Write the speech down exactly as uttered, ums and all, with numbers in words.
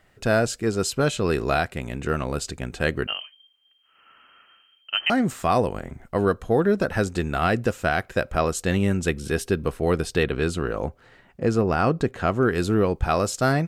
task is especially lacking in journalistic integrity. I'm following a reporter that has denied the fact that Palestinians existed before the State of Israel is allowed to cover Israel-Palestine